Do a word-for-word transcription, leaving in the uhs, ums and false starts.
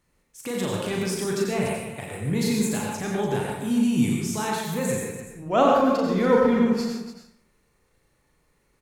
Schedule a campus tour today at admissions.temple.edu slash visit. Welcome to the European Boost.